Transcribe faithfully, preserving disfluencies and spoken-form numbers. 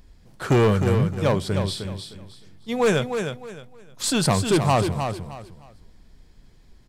可能要升息，因为呢，市场最怕什么？